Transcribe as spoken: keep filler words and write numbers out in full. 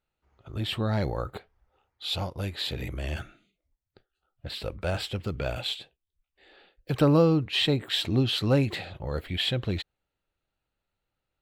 At least where I work, Salt Lake City, man. It's the best of the best. If the load shakes loose late, or if you simply